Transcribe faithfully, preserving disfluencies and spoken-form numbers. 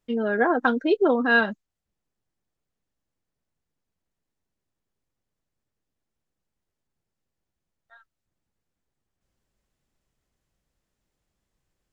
Hai người rất là thân thiết luôn ha.